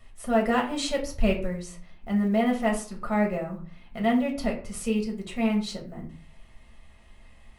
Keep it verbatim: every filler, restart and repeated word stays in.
So I got his ship's papers and the manifest of cargo, and undertook to see to the transshipment.